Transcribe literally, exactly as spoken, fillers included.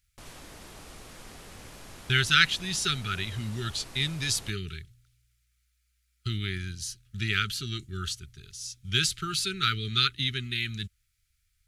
There's actually somebody who works in this building who is the absolute worst at this. This person, I will not even name the